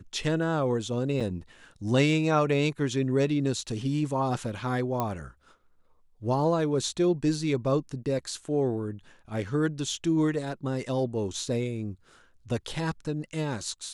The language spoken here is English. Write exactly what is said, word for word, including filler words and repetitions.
ten hours on end, laying out anchors in readiness to heave off at high water. While I was still busy about the decks forward, I heard the steward at my elbow saying, "The captain asks